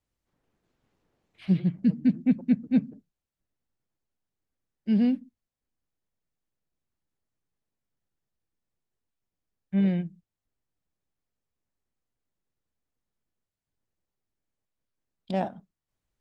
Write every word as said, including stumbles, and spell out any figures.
Mhm. Mhm. Ja.